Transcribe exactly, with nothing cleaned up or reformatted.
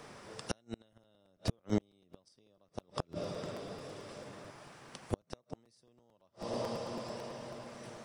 أنها تعمي بصيرة القلب وتطمس نوره